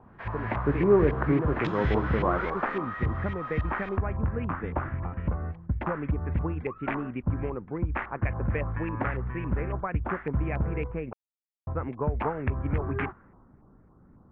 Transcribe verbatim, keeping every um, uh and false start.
The duel is crucial to Robo's survival. Come in, baby, tell me why you leaving. Tell me if it's weed that you need, if you wanna breathe. I got the best weed, minus C's. Ain't nobody tripping V I P, they can't. Something go wrong, and you know we get